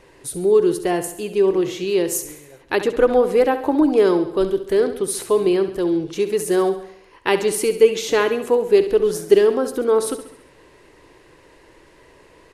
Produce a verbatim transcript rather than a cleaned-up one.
Os muros das ideologias, a de promover a comunhão quando tantos fomentam divisão, a de se deixar envolver pelos dramas do nosso